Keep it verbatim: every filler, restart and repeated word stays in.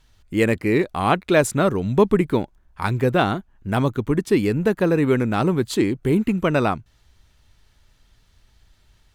எனக்கு ஆர்ட் கிளாஸ்னா ரொம்ப பிடிக்கும். அங்க தான் நமக்கு பிடிச்ச எந்த கலரை வேணும்னாலும் வச்சு பெயிண்டிங் பண்ணலாம்.